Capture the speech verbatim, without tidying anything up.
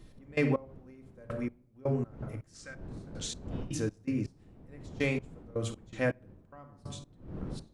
You may well believe that we will not accept such deeds as these in exchange for those which had been promised to us.